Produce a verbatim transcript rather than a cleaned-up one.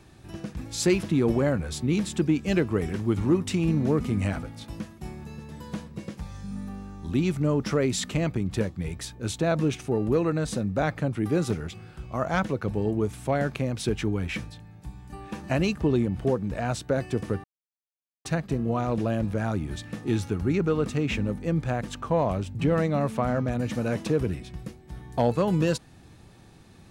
Safety awareness needs to be integrated with routine working habits. Leave no trace camping techniques established for wilderness and backcountry visitors are applicable with fire camp situations. An equally important aspect of protecting wildland values is the rehabilitation of impacts caused during our fire management activities. Although missed